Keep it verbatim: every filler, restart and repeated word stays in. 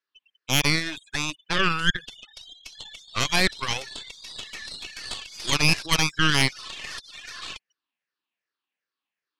is the third of April, twenty twenty-three.